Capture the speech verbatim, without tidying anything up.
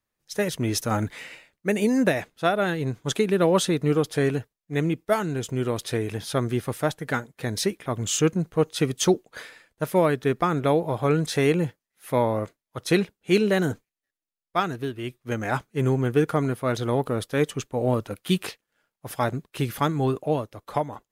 statsministeren. Men inden da, så er der en måske lidt overset nytårstale, nemlig børnenes nytårstale, som vi for første gang kan se klokken sytten på T V to. Der får et barn lov at holde en tale for og til hele landet. Barnet ved vi ikke, hvem er endnu, men vedkommende får altså lov at gøre status på året, der gik, og fra, kigge frem mod året, der kommer.